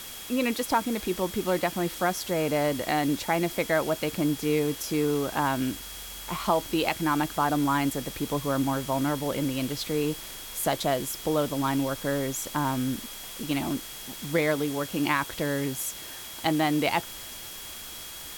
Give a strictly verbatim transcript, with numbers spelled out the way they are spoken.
you know, just talking to people, people are definitely frustrated and trying to figure out what they can do to um, help the economic bottom lines of the people who are more vulnerable in the industry, such as below-the-line workers, um, you know, rarely working actors, and then the